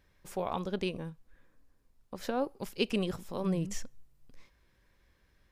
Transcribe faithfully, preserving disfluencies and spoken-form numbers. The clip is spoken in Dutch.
voor andere dingen. Of zo? Of ik in ieder geval niet.